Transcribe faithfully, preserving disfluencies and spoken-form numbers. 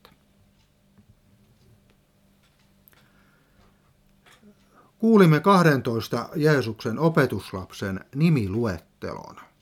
Kuulimme kahdentoista Jeesuksen opetuslapsen nimiluettelon.